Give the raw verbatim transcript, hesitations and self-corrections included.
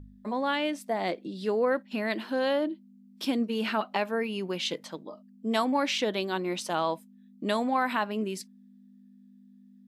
Normalize that your parenthood can be however you wish it to look. No more shoulding on yourself. No more having these